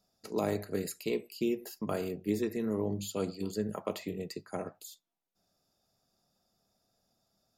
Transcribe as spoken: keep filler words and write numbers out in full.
like the escape kit by visiting rooms or using opportunity cards.